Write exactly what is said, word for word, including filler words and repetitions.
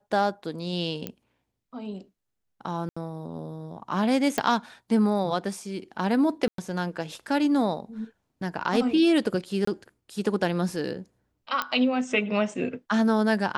た後に、はい。あのーあれです。あ、でも私、あれ持ってます。なんか光の、うん、なんか はい。アイピーエル とか聞いた、聞いたことあります？あ、あります、あります。あの、なんか